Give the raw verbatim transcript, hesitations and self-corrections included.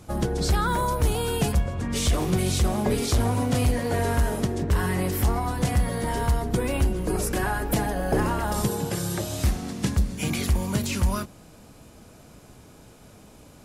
Show me, show me, show me, show me love. I didn't fall in love, Pringles got the love. In this moment you want